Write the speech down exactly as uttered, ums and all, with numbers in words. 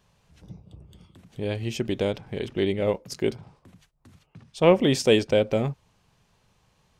Yeah, he should be dead. Yeah, he's bleeding out. That's good. So hopefully he stays dead though.